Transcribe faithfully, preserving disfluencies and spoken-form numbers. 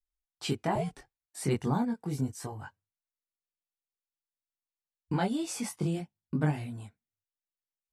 Читает Светлана Кузнецова. Моей сестре Брайоне.